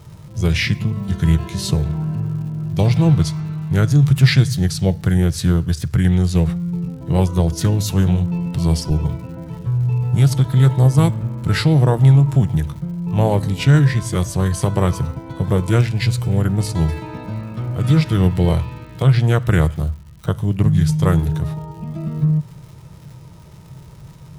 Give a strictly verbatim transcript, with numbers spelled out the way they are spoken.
защиту и крепкий сон. Должно быть, ни один путешественник смог принять ее гостеприимный зов и воздал телу своему по заслугам. Несколько лет назад пришел в равнину путник, мало отличающийся от своих собратьев по бродяжническому ремеслу. Одежда его была так же неопрятна, как и у других странников.